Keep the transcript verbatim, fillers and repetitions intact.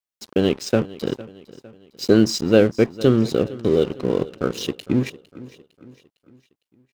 been accepted, since they're victims of political persecution.